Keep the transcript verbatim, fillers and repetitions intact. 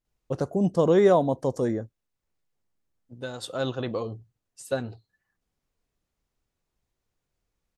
وتكون طرية ومطاطية. ده سؤال غريب قوي. استنى.